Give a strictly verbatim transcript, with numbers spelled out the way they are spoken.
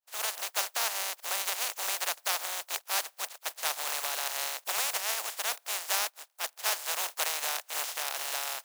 सूरज निकलता है मैं यही उम्मीद रखता हूँ कि आज कुछ अच्छा होने वाला है। उम्मीद है उस रब की ज़ात अच्छा ज़रूर करेगा इंशाअल्लाह।